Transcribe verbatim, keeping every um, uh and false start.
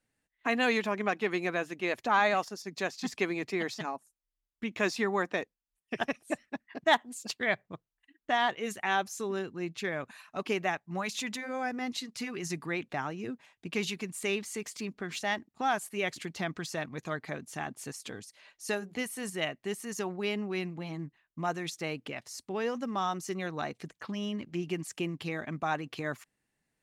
I know you're talking about giving it as a gift. I also suggest just giving it to yourself because you're worth it. that's, that's true. That is absolutely true. Okay, that Moisture Duo I mentioned too is a great value because you can save sixteen percent plus the extra ten percent with our code Sad Sisters. So this is it. This is a win-win-win Mother's Day gift. Spoil the moms in your life with clean vegan skincare and body care